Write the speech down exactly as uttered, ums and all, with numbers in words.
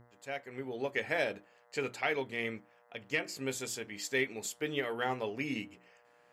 Tech, and we will look ahead to the title game against Mississippi State, and we'll spin you around the league